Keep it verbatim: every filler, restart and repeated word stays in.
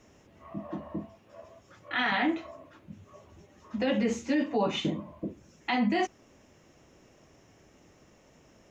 and the distal portion, and this